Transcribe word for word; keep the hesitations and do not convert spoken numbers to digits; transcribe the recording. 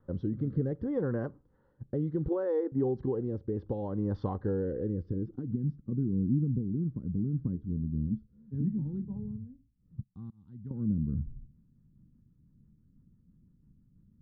So you can connect to the internet, and you can play the old school N E S baseball, N E S soccer, N E S tennis against other, or even balloon fight. Balloon fights win the games. Is you can, volleyball on there? Uh, I don't remember.